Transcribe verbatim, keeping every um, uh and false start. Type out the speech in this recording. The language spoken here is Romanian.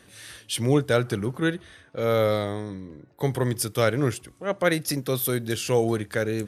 și multe alte lucruri uh, compromițătoare, nu știu, apariți în tot soiul de show-uri care